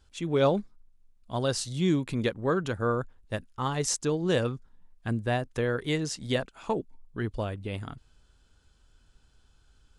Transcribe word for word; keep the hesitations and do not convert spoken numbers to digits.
She will, unless you can get word to her that I still live and that there is yet hope, replied Gahan.